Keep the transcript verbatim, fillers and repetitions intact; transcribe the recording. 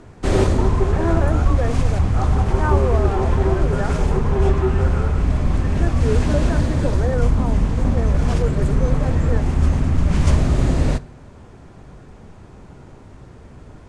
是的，是的。那我问你的，那比如说像是种类的话，我们之前有看过，比如说像是。